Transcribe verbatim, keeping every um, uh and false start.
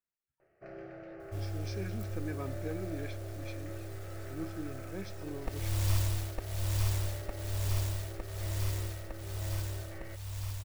Els francesos també van perdre diversos vaixells i no feien res amb el vaixell.